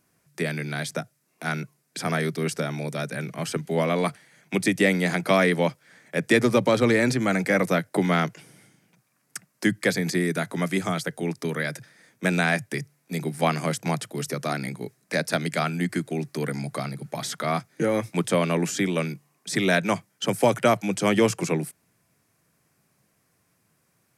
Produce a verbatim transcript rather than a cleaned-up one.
tiennyt näistä N-sanajutuista ja muuta, että en ole sen puolella. Mutta sitten jengihän kaivo. Että tietyllä tapaa se oli ensimmäinen kerta, kun mä tykkäsin siitä, kun mä vihaan sitä kulttuuria, että mennään etsiä niinku vanhoista matskuista jotain, niinku, tiedätkö, mikä on nykykulttuurin mukaan niinku paskaa. Mutta se on ollut silloin silleen, että no, se on fucked up, mutta se on joskus ollut